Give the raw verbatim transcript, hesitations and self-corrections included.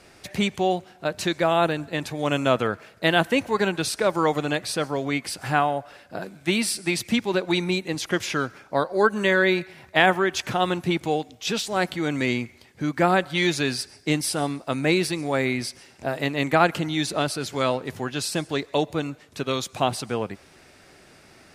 people uh, to God and, and to one another. And I think we're going to discover over the next several weeks how uh, these, these people that we meet in Scripture are ordinary, average, common people just like you and me, who God uses in some amazing ways, uh, and, and God can use us as well if we're just simply open to those possibilities.